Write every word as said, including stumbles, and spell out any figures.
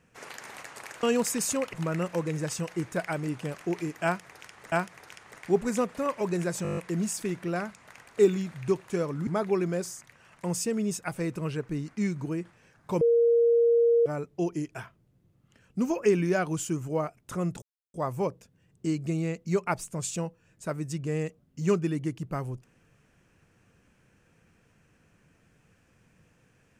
Dans une session permanente organisation État américain O E A, A représentant organisation hémisphérique là, élu docteur Louis Magolemes, ancien ministre Affaires étrangères pays Uruguay, comme O E A. Nouveau élu a recevoir trente-trois votes et gagner une abstention, ça veut dire gagner un délégué qui pas vote.